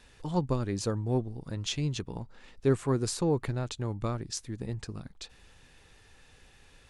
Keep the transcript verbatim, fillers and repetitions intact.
All bodies are mobile and changeable, therefore the soul cannot know bodies through the intellect.